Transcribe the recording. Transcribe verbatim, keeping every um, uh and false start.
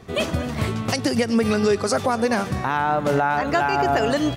Anh tự nhận mình là người có giác quan thế nào? À là anh có là... cái, cái sự linh